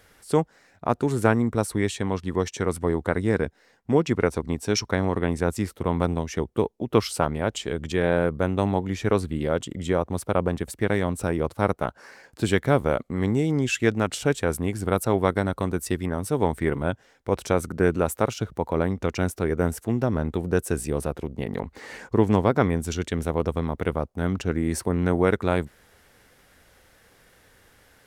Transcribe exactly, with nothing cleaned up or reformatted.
a tuż za nim plasuje się możliwość rozwoju kariery. Młodzi pracownicy szukają organizacji, z którą będą się to utożsamiać, gdzie będą mogli się rozwijać i gdzie atmosfera będzie wspierająca i otwarta. Co ciekawe, mniej niż jedna trzecia z nich zwraca uwagę na kondycję finansową firmy, podczas gdy dla starszych pokoleń to często jeden z fundamentów decyzji o zatrudnieniu. Równowaga między życiem zawodowym a prywatnym, czyli słynny work-life